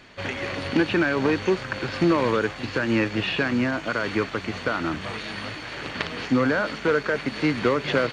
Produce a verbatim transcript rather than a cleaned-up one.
Начинаю выпуск с нового расписания вещания радио Пакистана. С нуля сорока пяти до часа.